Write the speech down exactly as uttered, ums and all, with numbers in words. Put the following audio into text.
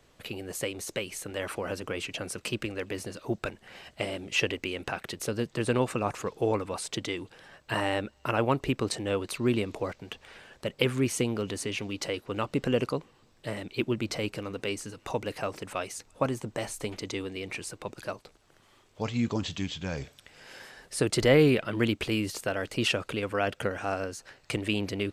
working in the same space and therefore has a greater chance of keeping their business open um, should it be impacted. So th there's an awful lot for all of us to do. Um, and I want people to know it's really important that every single decision we take will not be political. Um, it will be taken on the basis of public health advice. What is the best thing to do in the interests of public health? What are you going to do today? So today I'm really pleased that our Taoiseach Leo Varadkar has convened a new